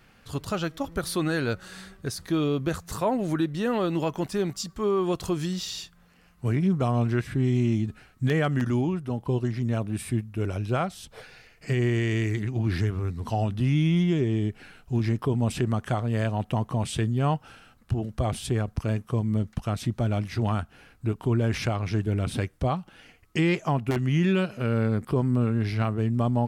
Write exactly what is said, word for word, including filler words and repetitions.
Votre trajectoire personnelle, est-ce que Bertrand, vous voulez bien nous raconter un petit peu votre vie ? Oui, ben, je suis né à Mulhouse, donc originaire du sud de l'Alsace, et où j'ai grandi et où j'ai commencé ma carrière en tant qu'enseignant pour passer après comme principal adjoint de collège chargé de la SECPA. Et en deux mille, euh, comme j'avais une maman